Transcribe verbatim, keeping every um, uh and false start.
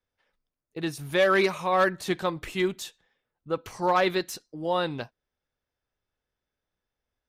It is very hard to compute the private one.